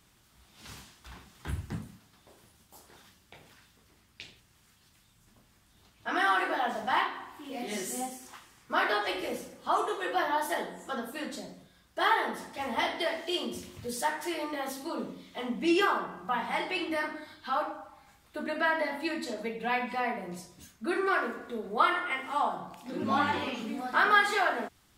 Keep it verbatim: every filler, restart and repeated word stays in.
Am I audible at the back? Yes. Yes. yes. My topic is how to prepare ourselves for the future. Parents can help their teens to succeed in their school and beyond by helping them how to prepare their future with right guidance. Good morning to one and all. Good morning. I'm Asha.